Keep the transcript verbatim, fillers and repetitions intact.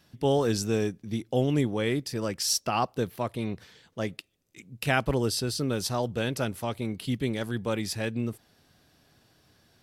people is the the only way to like stop the fucking like capitalist system that's hell bent on fucking keeping everybody's head in the